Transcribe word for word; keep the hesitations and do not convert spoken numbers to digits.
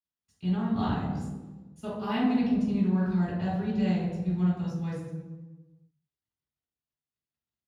in our lives. So I am gonna continue to work hard every day to be one of those voices.